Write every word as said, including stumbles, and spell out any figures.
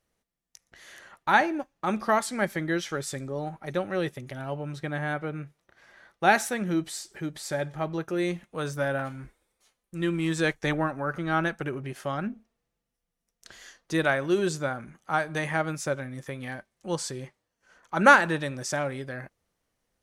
I'm I'm crossing my fingers for a single. I don't really think an album's gonna happen. Last thing Hoops Hoops said publicly was that um, new music, they weren't working on it, but it would be fun. Did I lose them? I they haven't said anything yet. We'll see. I'm not editing this out either.